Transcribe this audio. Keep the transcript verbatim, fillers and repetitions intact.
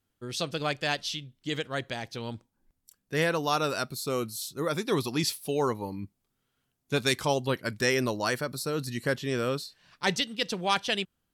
or something like that, she'd give it right back to him. They had a lot of episodes. I think there was at least four of them that they called like a day in the life episodes. Did you catch any of those? I didn't get to watch any.